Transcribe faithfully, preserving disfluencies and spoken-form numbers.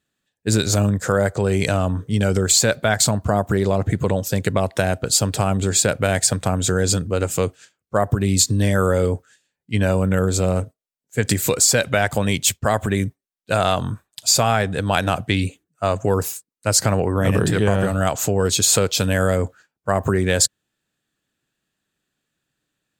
is it zoned correctly? Um, you know, there's setbacks on property. A lot of people don't think about that, but sometimes there's setbacks, sometimes there isn't. But if a property's narrow, you know, and there's a fifty foot setback on each property um, side, it might not be uh, worth. That's kind of what we ran Ever, into the yeah. property on Route four. It's just such a narrow property that's